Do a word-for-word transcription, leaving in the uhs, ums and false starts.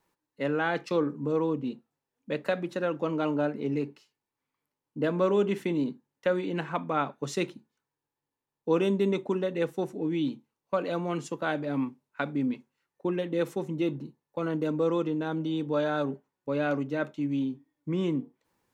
e laacol mbarodi ɓe kaɓɓi catal gongal ngal e lekki. Nde mbarodi fini tawi ina haɓɓa o seki o rendini kulle ɗe fof o wi hol e mon sukaɓe am haɓɓimi. Kulle ɗe fof jeddi kono nde mbarodi namdi boyaru boyaru jabti wi min